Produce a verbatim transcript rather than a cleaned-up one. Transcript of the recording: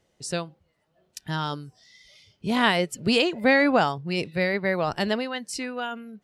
So, um, yeah, it's we ate very well. We ate very, very well. And then we went to um,